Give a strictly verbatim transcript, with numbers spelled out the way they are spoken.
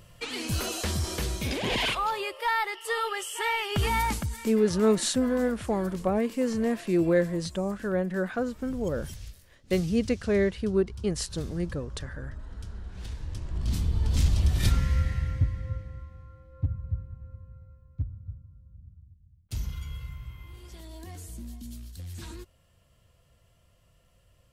All you gotta do is say yes. He was no sooner informed by his nephew where his daughter and her husband were than he declared he would instantly go to her.